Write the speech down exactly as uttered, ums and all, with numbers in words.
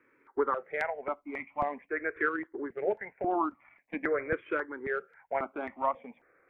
with our panel of F D H Lounge dignitaries, but we've been looking forward to doing this segment here. I want to thank Russ and